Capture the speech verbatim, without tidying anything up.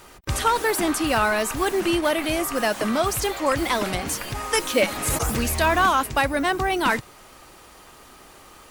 Toddlers and tiaras wouldn't be what it is without the most important element, the kids. We start off by remembering our